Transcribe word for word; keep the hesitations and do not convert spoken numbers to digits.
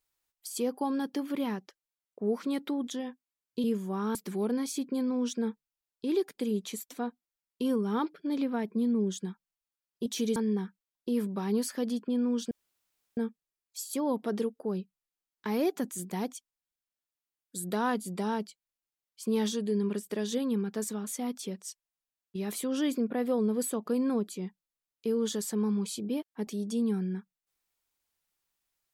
Все комнаты в ряд, кухня тут же, и ваз двор носить не нужно, электричество, и ламп наливать не нужно, и через ванна, и в баню сходить не нужно. Все под рукой. А этот сдать. Сдать, сдать. С неожиданным раздражением отозвался отец. Я всю жизнь провел на высокой ноте, и уже самому себе отъединенно.